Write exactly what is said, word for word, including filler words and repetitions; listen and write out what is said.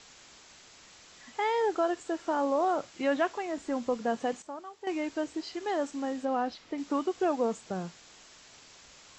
É, agora que você falou, e eu já conheci um pouco da série, só não peguei pra assistir mesmo, mas eu acho que tem tudo pra eu gostar.